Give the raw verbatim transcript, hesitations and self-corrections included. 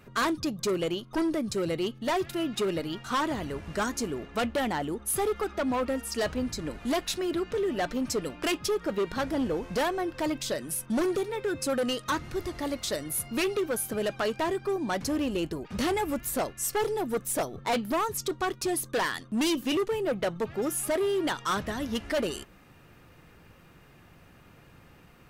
Antique jewellery, kundan jewellery, light weight jewellery, హారాలు, గాజులు, వడ్డాణాలు, సరికొత్త మోడల్స్ లభించును. లక్ష్మీ రూపులు లభించును. ప్రత్యేక విభాగంలో డైమండ్ కలెక్షన్స్, ముందెన్నడూ చూడని అద్భుత కలెక్షన్స్. వెండి వస్తువుల పైతారకు మజూరీ లేదు. ధన ఉత్సవ్, స్వర్ణ ఉత్సవ్, అడ్వాన్స్డ్ పర్చేస్ ప్లాన్. మీ విలువైన డబ్బుకు సరైన ఆదా ఇక్కడే.